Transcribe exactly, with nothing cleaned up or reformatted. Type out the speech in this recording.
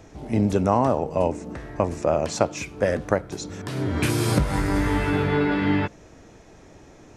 in denial of, of uh, such bad practice.